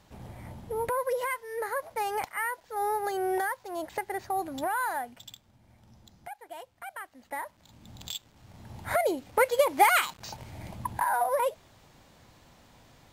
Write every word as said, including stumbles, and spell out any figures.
But we have nothing, absolutely nothing except for this old rug. That's okay, I bought some stuff. Honey, where'd you get that? Oh, hey.